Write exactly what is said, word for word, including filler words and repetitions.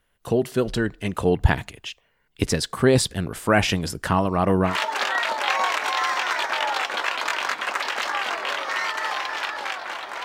cold filtered and cold packaged. It's as crisp and refreshing as the Colorado Rock.